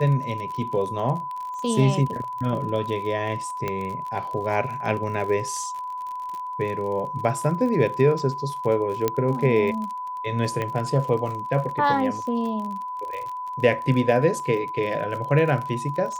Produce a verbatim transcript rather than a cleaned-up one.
en, en equipos, ¿no? Sí, Sí, sí, equipo. lo, lo llegué a este a jugar alguna vez, pero bastante divertidos estos juegos. Yo creo que Mm. en nuestra infancia fue bonita porque Ay, teníamos sí. de, de actividades que, que a lo mejor eran físicas,